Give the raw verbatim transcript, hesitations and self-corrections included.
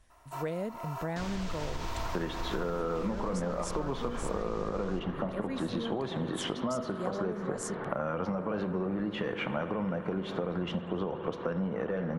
Red and brown and gold. То есть, ну, кроме автобусов, различных конструкций ЗИС восемь, ЗИС шестнадцать впоследствии, разнообразие было величайшим, и огромное количество различных кузовов. Просто они реально